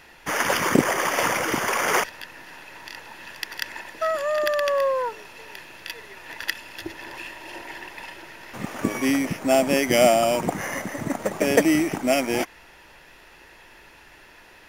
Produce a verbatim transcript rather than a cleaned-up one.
Feliz navegar, feliz navegar.